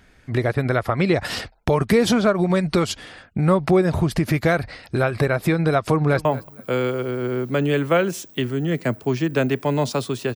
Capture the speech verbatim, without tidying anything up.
implicación de la familia. ¿Por qué esos argumentos no pueden justificar la alteración de la fórmula? No, euh, Manuel Valls est venu avec un projet d'indépendance associative.